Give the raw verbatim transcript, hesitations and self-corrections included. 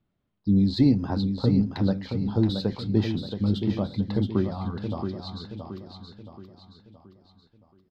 The museum has a permanent collection and hosts exhibitions mostly by contemporary Irish artists.